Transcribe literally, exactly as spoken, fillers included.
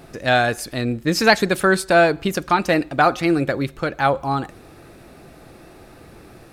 Uh, and this is actually the first uh, piece of content about Chainlink that we've put out on